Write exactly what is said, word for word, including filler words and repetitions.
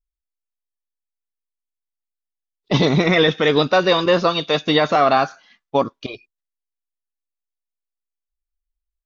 Les preguntas de dónde son, entonces tú ya sabrás por qué.